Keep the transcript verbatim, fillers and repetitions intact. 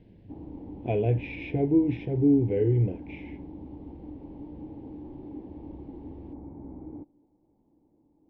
I like shabu shabu very much.